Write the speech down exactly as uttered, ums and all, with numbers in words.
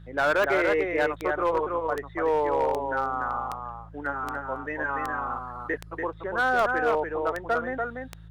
La verdad, la verdad que, que a nosotros nos pareció una, una, una condena desproporcionada, pero, pero fundamentalmente